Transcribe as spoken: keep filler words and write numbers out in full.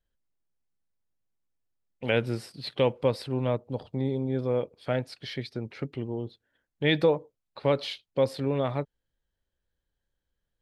Ja, das, ich glaube, Barcelona hat noch nie in ihrer Vereinsgeschichte ein Triple geholt. Nee, doch, Quatsch. Barcelona hat